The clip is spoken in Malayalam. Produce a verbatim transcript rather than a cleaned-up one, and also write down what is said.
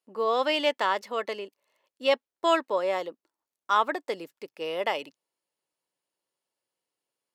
ഗോവയിലെ താജ് ഹോട്ടലിൽ എപ്പോൾ പോയാലും അവിടുത്തെ ലിഫ്റ്റ് കേടായിരിക്കും.